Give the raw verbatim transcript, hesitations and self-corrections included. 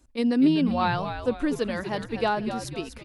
In the meanwhile, the prisoner had begun to speak.